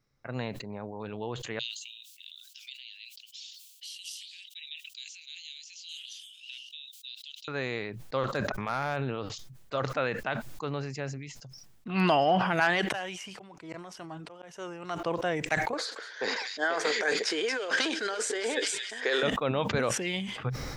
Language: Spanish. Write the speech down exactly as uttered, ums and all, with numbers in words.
carne, tenía huevo, el huevo estrellado así, también ahí adentro. Sí, sí, el experimento que hacen, ¿verdad? Y a veces son de torta de tamal, los torta de tacos, no sé si has visto. No, la neta, ahí sí como que ya no se me antoja eso de una torta de tacos. No, o sea, tan chido, no sé. Qué loco, ¿no? Pero sí. Pues,